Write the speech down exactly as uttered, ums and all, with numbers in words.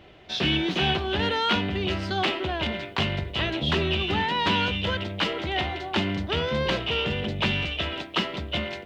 She's a little piece of leather, and she's well put together. Mm-hmm.